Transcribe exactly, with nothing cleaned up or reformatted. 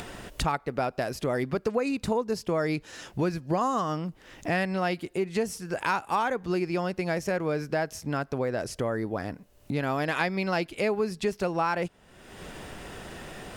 talked about that story, but the way he told the story was wrong, and like it just audibly the only thing I said was that's not the way that story went, you know. And I mean, like, it was just a lot of